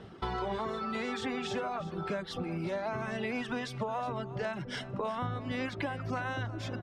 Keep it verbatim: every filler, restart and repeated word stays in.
Помнишь еще, как смеялись без повода? Помнишь, как раньше